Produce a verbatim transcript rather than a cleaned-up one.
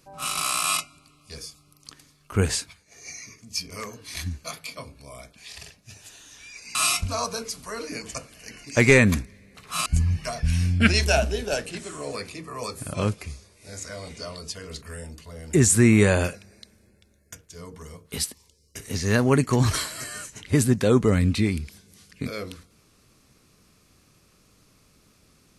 Yes. Chris. Joe. Oh, come on. No, that's brilliant. Again. Uh, leave that, leave that. Keep it rolling, keep it rolling. Okay. That's Alan, Alan Taylor's grand plan. Is the, uh... Dobro. Is, is that what he called? Is the Dobro in G? Um...